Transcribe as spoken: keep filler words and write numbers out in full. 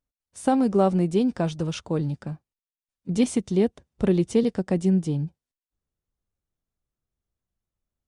Самый главный день каждого школьника. Десять лет пролетели как один день.